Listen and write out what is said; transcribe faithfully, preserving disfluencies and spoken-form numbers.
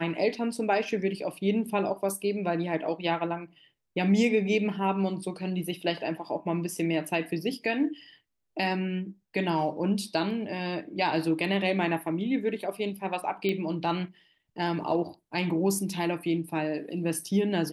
meinen Eltern zum Beispiel würde ich auf jeden Fall auch was geben, weil die halt auch jahrelang ja mir gegeben haben und so können die sich vielleicht einfach auch mal ein bisschen mehr Zeit für sich gönnen. Ähm, genau, und dann, äh, ja, also generell meiner Familie würde ich auf jeden Fall was abgeben und dann ähm, auch einen großen Teil auf jeden Fall investieren. Also